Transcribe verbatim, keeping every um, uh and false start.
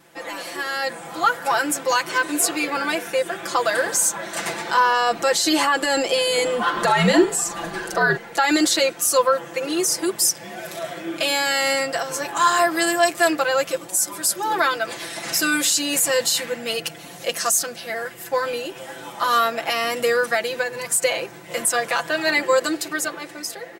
I had black ones. Black happens to be one of my favorite colors, uh, but she had them in diamonds, or diamond-shaped silver thingies, hoops. And I was like, oh, I really like them, but I like it with the silver swirl around them. So she said she would make a custom pair for me, um, and they were ready by the next day. And so I got them and I wore them to present my poster.